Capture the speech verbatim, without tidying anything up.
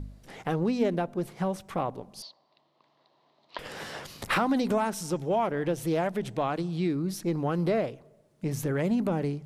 And we end up with health problems. How many glasses of water does the average body use in one day? Is there anybody